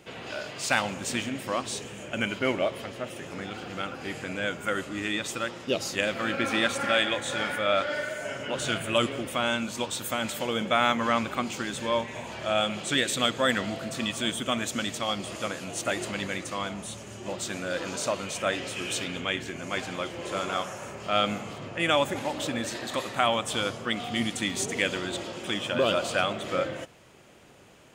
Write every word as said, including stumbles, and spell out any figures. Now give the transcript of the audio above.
uh, sound decision for us. And then the build-up, fantastic. I mean, look at the amount of people in there. Very, were you here yesterday? Yes. Yeah, very busy yesterday. Lots of uh, lots of local fans, lots of fans following BAM around the country as well. Um, so yeah, it's a no-brainer, and we'll continue to do this. We've done this many times. We've done it in the States many, many times. Lots in the in the southern states. We've seen amazing, amazing local turnout. Um, and you know, I think boxing is, has got the power to bring communities together, as cliche as right. that sounds, but.